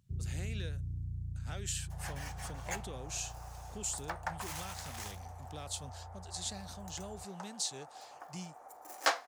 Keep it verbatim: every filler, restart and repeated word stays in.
Dat hele huis van, van auto's kosten moet je omlaag gaan brengen. In plaats van, want er zijn gewoon zoveel mensen die